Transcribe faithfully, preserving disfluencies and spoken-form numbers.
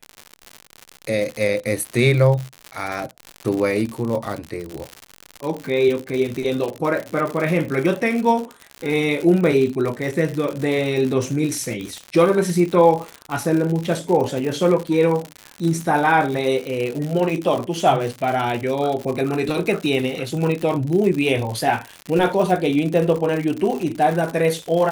eh, eh, estilo a tu vehículo antiguo. Ok, ok, entiendo. Por- pero, por ejemplo, yo tengo eh, un vehículo que es del, do- del dos mil seis. Yo no necesito hacerle muchas cosas. Yo solo quiero instalarle eh, un monitor, tú sabes, para yo, porque el monitor que tiene es un monitor muy viejo. O sea, una cosa que yo intento poner YouTube y tarda tres horas